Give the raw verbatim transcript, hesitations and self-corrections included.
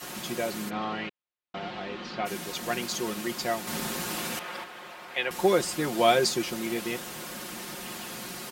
In two thousand nine, uh, I started this running store in retail. And of course, there was social media then.